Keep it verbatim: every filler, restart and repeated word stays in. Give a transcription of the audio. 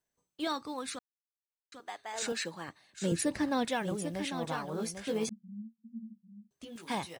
又要跟我说说拜拜了。说实话，每次看到这样留言的时候吧，我都特别叮嘱一句，